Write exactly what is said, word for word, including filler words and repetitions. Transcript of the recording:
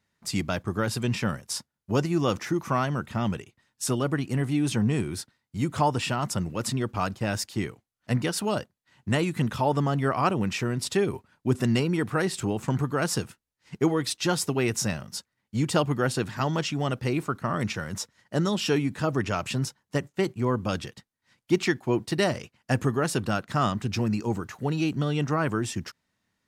To you by Progressive Insurance. Whether you love true crime or comedy, celebrity interviews or news, you call the shots on what's in your podcast queue. And guess what? Now you can call them on your auto insurance too with the Name Your Price tool from Progressive. It works just the way it sounds. You tell Progressive how much you want to pay for car insurance, and they'll show you coverage options that fit your budget. Get your quote today at Progressive dot com to join the over twenty-eight million drivers who... Tr-